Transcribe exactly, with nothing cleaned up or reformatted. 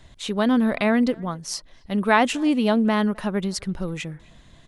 She went on her errand at once, and gradually the young man recovered his composure.